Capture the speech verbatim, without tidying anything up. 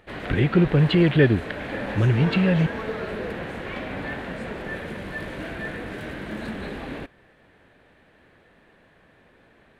బ్రేకులు పనిచేయట్లేదు. మనం ఏం చేయాలి?